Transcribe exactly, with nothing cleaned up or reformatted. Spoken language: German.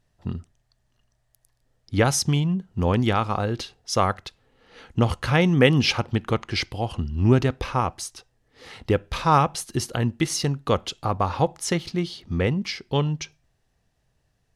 Jasmin, neun Jahre alt, sagt: Noch kein Mensch hat mit Gott gesprochen, nur der Papst. Der Papst ist ein bisschen Gott, aber hauptsächlich Mensch und